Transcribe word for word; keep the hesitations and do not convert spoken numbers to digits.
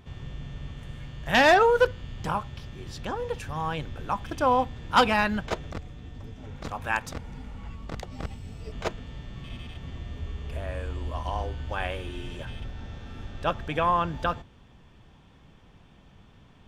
Oh, the duck is going to try and block the door again. Stop that. Go away. Duck be gone, duck.